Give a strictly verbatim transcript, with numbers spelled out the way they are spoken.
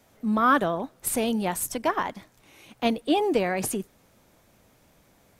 model saying yes to God. And in there, I see